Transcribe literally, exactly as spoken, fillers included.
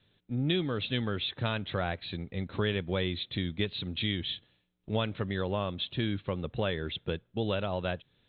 numerous, numerous contracts and, and creative ways to get some juice, one from your alums, two from the players, but we'll let all that